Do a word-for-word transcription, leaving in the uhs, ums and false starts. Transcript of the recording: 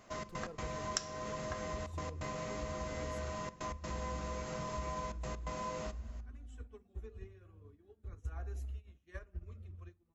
Além do setor moveleiro e outras áreas que geram muito emprego no